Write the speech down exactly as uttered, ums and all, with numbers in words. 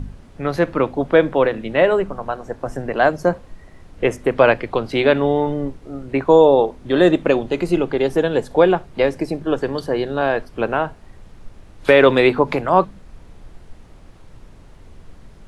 no se preocupen por el dinero, dijo, nomás no se pasen de lanza, este, para que consigan un, dijo, yo le pregunté que si lo quería hacer en la escuela, ya ves que siempre lo hacemos ahí en la explanada, pero me dijo que no,